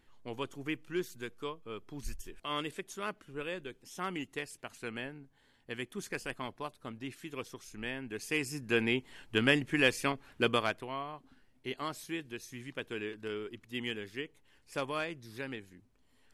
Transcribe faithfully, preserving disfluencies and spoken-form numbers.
on va trouver plus de cas euh, positifs. En effectuant près de cent mille tests par semaine, avec tout ce que ça comporte comme défi de ressources humaines, de saisie de données, de manipulation laboratoire et ensuite de suivi patholo- de, épidémiologique, ça va être du jamais vu.